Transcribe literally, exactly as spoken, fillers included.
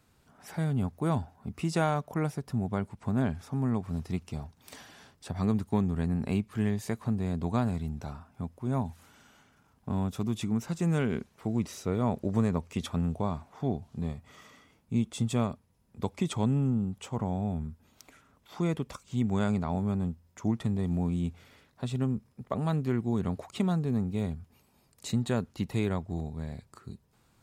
사연이었고요. 피자 콜라 세트 모바일 쿠폰을 선물로 보내드릴게요. 자, 방금 듣고 온 노래는 에이프릴 세컨드의 녹아내린다 였고요. 어, 저도 지금 사진을 보고 있어요. 오븐에 넣기 전과 후. 네. 이 진짜 넣기 전처럼 후에도 딱 이 모양이 나오면은 좋을 텐데, 뭐 이 사실은 빵 만들고 이런 쿠키 만드는 게 진짜 디테일하고 왜 그